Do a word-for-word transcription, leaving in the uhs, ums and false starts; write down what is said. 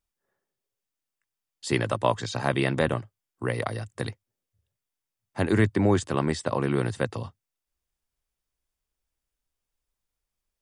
Siinä tapauksessa häviän vedon, Ray ajatteli. Hän yritti muistella, mistä oli lyönyt vetoa.